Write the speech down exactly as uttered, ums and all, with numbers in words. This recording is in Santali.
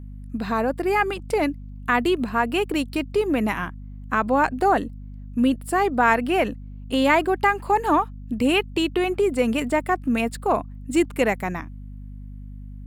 ᱵᱷᱟᱨᱚᱛ ᱨᱮᱭᱟᱜ ᱢᱤᱫᱴᱟᱝ ᱟᱹᱰᱤ ᱵᱷᱟᱜᱮ ᱠᱨᱤᱠᱮᱴ ᱴᱤᱢ ᱢᱮᱱᱟᱜᱼᱟ ᱾ ᱟᱵᱚᱣᱟᱜ ᱫᱚᱞ ᱢᱤᱫᱥᱟᱭ ᱵᱟᱨᱜᱮᱞ ᱮᱭᱟᱭ ᱜᱚᱴᱟᱝ ᱠᱷᱚᱱ ᱦᱚᱸ ᱰᱷᱮᱨ ᱴᱤ ᱴᱳᱭᱮᱱᱴᱤ ᱡᱮᱜᱮᱫ ᱡᱟᱠᱟᱛ ᱢᱮᱪ ᱠᱚ ᱡᱤᱛᱠᱟᱹᱨ ᱟᱠᱟᱱᱟ ᱾